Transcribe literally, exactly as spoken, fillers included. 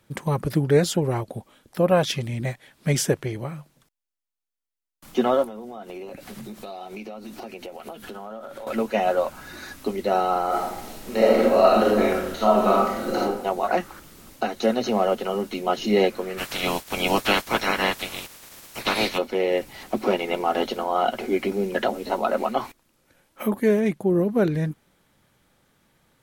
သူကဘယ်သူလဲဆိုတာကိုသောတာရှင်နေနဲ့မိတ်ဆက်ပေးပါကျွန်တော်တို့မျိုးမှနေတဲ့မိသားစုဖခင်ချက်ပေါ့နော်ကျွန်တော်တို့အလုပ်ကန်ရတော့ကွန်ပျူတာနဲ့ဟိုအလုပ်ကန်ဆောင်းကညပါတယ်အဲကျန်တဲ့ချိန်မှာတော့ကျွန်တော်တို့ဒီမှာရှိတဲ့ community ကိုကိုညီတို့တက်ဖတ်ထားတဲ့ဒီတိုင်းဆိုပဲအဖွဲ့အနေနဲ့မှာလည်းကျွန်တော်ကအထွေထွေနဲ့တောင်းပေးထားပါတယ်ပေါ့နော်ဟုတ်ကဲ့ကိုရောဘတ်လင်း